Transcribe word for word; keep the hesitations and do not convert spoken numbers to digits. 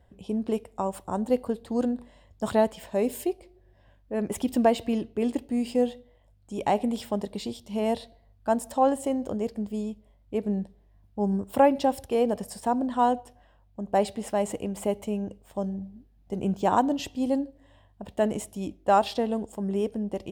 Hinblick auf andere Kulturen noch relativ häufig. Es gibt zum Beispiel Bilderbücher, die eigentlich von der Geschichte her ganz toll sind und irgendwie eben um Freundschaft gehen oder Zusammenhalt und beispielsweise im Setting von den Indianern spielen. Aber dann ist die Darstellung vom Leben der